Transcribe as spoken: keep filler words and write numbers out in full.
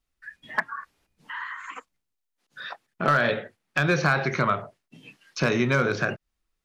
All right. And this had to come up. Teddy, you know this had